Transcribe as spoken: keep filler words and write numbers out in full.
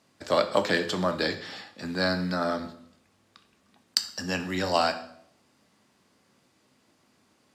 I thought, okay, it's a Monday. And then, um, and then realized,